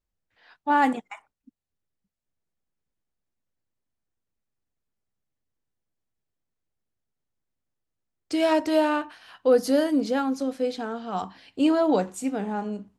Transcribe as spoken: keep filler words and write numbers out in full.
哇，你对呀，对呀，我觉得你这样做非常好，因为我基本上